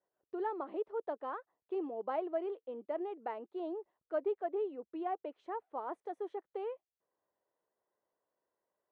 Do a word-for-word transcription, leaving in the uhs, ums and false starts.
तुला माहीत होतं का की मोबाईलवरील इंटरनेट बँकिंग कधीकधी यू.पी.आय. पेक्षा फास्ट असू शकते?